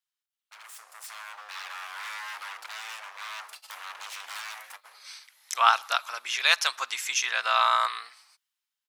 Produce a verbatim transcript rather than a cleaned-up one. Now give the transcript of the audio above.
Guarda, con la bicicletta è un po' difficile da,